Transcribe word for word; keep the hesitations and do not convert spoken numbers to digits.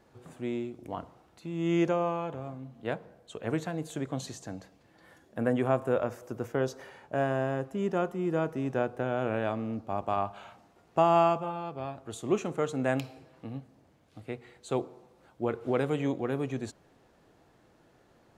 three, one. Yeah? So every time needs to be consistent. And then you have the after the first uh, da da da da da da ba ba ba ba ba resolution first, and then mm-hmm. okay. So what, whatever you whatever you decide.